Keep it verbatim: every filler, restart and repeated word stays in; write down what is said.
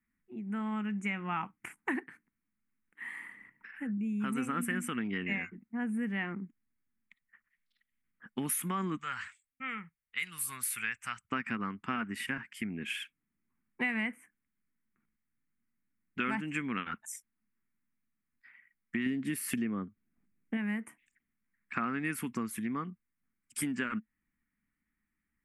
Doğru cevap. Hadi yine Hazırsan senin sorun geliyor. hazırım. Osmanlı'da Hı. en uzun süre tahtta kalan padişah kimdir? Evet. Dördüncü Murat. Birinci Süleyman. Evet. Kanuni Sultan Süleyman. İkinci